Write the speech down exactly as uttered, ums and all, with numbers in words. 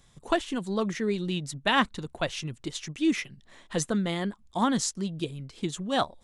The question of luxury leads back to the question of distribution. Has the man honestly gained his will?